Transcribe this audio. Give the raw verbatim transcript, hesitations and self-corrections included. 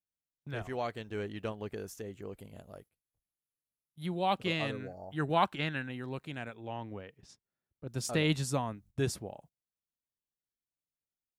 No. If you walk into it, you don't look at the stage. You're looking at like. You walk in. You walk in, and you're looking at it long ways, but the stage okay. is on this wall.